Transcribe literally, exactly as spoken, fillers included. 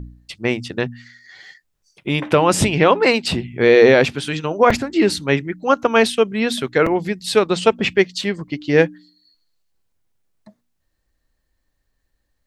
recentemente, né? Então, assim, realmente, é, as pessoas não gostam disso, mas me conta mais sobre isso, eu quero ouvir do seu, da sua perspectiva o que que é.